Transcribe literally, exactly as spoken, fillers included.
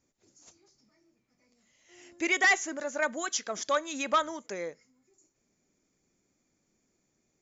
Передай своим разработчикам, что они ебанутые.